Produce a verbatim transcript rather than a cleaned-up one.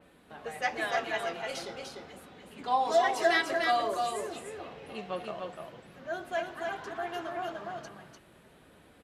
The second no, one has ambition. ambition. Goals. Goals. Goals. Goals. Goals. Evo goals. It's like, I like to burn on the road.